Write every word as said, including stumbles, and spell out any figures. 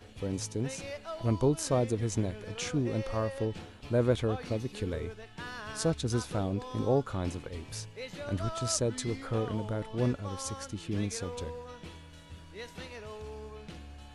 for instance, and on both sides of his neck a true and powerful levator claviculae, such as is found in all kinds of apes, and which is said to occur in about one out of sixty human subjects.